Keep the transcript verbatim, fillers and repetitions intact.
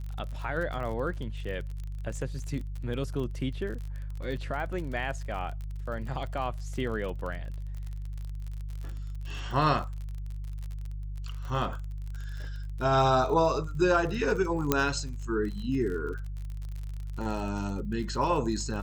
A pirate on a working ship, a substitute middle school teacher, or a traveling mascot for a knockoff cereal brand? Huh. Huh. Uh, well, the idea of it only lasting for a year uh, makes all of these sound